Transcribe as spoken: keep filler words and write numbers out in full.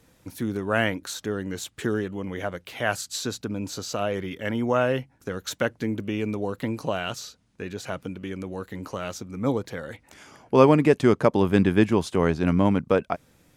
through the ranks during this period when we have a caste system in society anyway. They're expecting to be in the working class. They just happen to be in the working class of the military. Well, I want to get to a couple of individual stories in a moment, but I,